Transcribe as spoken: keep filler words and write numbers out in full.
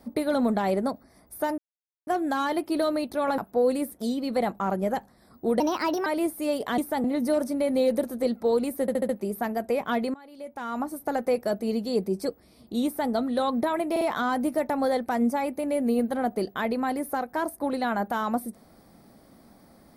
കുട്ടികളുമുണ്ടായിരുന്നു. സംഘം നാല് കിലോമീറ്ററോളം പോലീസ് ഈ വിവരം അറിഞ്ഞത്. ഉടനെ അടിമാലി സി ഐ അനിൽ ജോർജിന്റെ നേതൃത്വത്തിൽ പോലീസ് എത്തി സംഘത്തെ അടിമാലിയിലെ താമസ സ്ഥലത്തേക്ക് തിരികെ എത്തിച്ചു. ഈ സംഘം ലോക്ഡൌണിന്റെ ആദ്യഘട്ടം മുതൽ പഞ്ചായത്തിന്റെ നിയന്ത്രണത്തിൽ അടിമാലി സർക്കാർ സ്കൂളിലാണ് താമസിച്ചത്.